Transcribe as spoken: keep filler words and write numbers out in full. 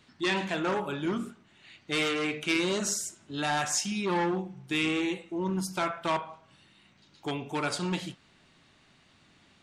Bianca Olouf, eh, que es la C E O de un startup con corazón mexicano